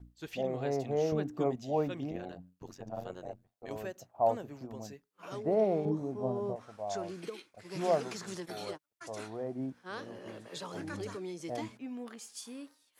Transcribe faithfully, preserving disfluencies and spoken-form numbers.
Ce film reste une chouette comédie familiale pour cette fin d'année. Mais au fait, qu'en avez-vous pensé? Ah oh, joli dedans. Qu'est-ce que vous avez dit là? Hein? Genre, vous comprenez combien ils étaient? Humoristique,